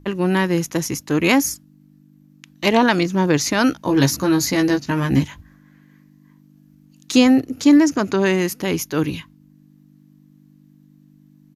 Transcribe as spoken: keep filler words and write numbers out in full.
alguna de estas historias? ¿Era la misma versión o las conocían de otra manera? ¿Quién, quién les contó esta historia?